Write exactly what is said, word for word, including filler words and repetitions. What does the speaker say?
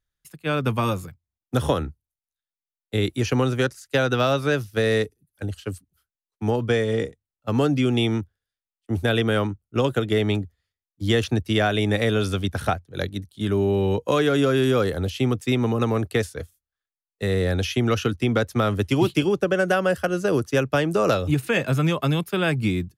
להסתכל על הדבר הזה. נכון. יש המון זוויות להסתכל על הדבר הזה, ואני חושב, כמו בהמון דיונים שמתנהלים היום, לא רק על גיימינג, יש נטייה להינעל על זווית אחת, ולהגיד כאילו, אוי אוי אוי אוי, אנשים מוציאים המון המון כסף. אנשים לא שולטים בעצמם, ותראו, תראו את הבן אדם האחד הזה, הוא הוציא אלפיים דולר. יפה, אז אני, אני רוצה להגיד,